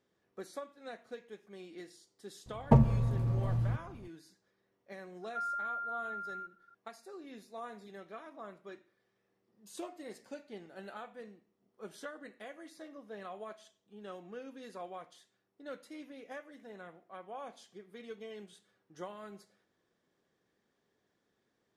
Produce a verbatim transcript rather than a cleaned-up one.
But something that clicked with me is to start using more values and less outlines. And I still use lines, you know, guidelines, but something is clicking. And I've been observing every single thing. I'll watch, you know, movies, I'll watch, you know, T V, everything I, I watch, video games, drawings.